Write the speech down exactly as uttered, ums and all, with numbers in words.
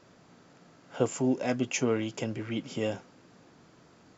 Her full obituary can be read here.